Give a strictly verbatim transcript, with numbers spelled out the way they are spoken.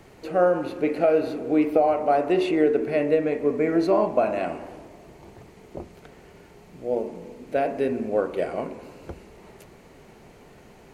terms because we thought by this year the pandemic would be resolved by now. Well, that didn't work out.